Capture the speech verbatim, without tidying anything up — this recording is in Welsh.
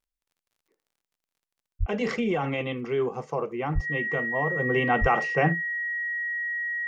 Ydych chi angen unrhyw hyfforddiant neu gyngor ynglŷn â darllen?